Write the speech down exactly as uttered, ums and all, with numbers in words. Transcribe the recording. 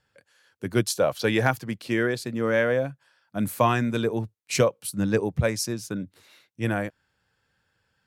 the good stuff. So you have to be curious in your area and find the little shops and the little places. And, you know,